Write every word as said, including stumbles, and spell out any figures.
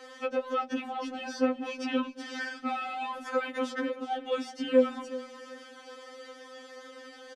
Это было тревожное событие в Фрайбургской области.